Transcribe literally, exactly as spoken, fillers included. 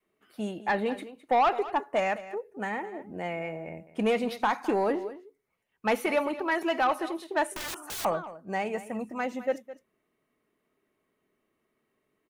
que a gente, a gente pode estar tá perto, né? né? Que nem a gente está aqui hoje, hoje, mas seria muito mais legal se a gente estivesse na sala, né? Ia ser muito mais divertido.